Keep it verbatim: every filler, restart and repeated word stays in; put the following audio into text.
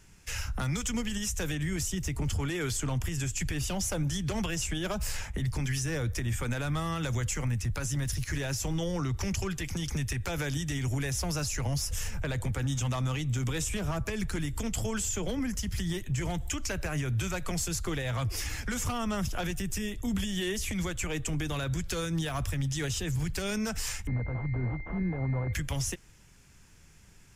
Un automobiliste avait lui aussi été contrôlé sous l'emprise de stupéfiants samedi dans Bressuire. Il conduisait téléphone à la main, la voiture n'était pas immatriculée à son nom, le contrôle technique n'était pas valide et il roulait sans assurance. La compagnie de gendarmerie de Bressuire rappelle que les contrôles seront multipliés durant toute la période de vacances scolaires. Le frein à main avait été oublié. Une voiture est tombée dans la Boutonne hier après-midi au Chef Boutonne. Il n'y a pas eu de victime, mais on aurait pu penser